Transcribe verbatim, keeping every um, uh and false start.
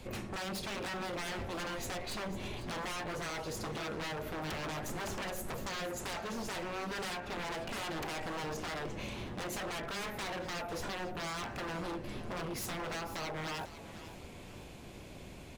Main Street, Emily Ramp intersection, and that was all just a dirt road from there on. So this was the fun stuff. This was like moving up to another county back in those days. And so my grandfather bought this whole block, and then he, you know, he sold it off all the lot.